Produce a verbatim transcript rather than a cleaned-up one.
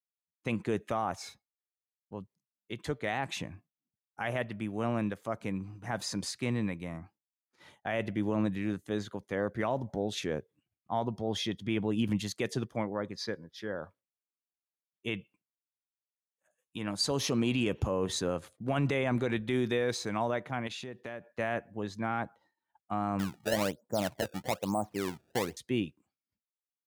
think good thoughts. Well, it took action. I had to be willing to fucking have some skin in the game. I had to be willing to do the physical therapy, all the bullshit, all the bullshit to be able to even just get to the point where I could sit in a chair. It, you know, social media posts of one day I'm going to do this and all that kind of shit. That, that was not, um, gonna, gonna fucking cut the mustard, so to speak.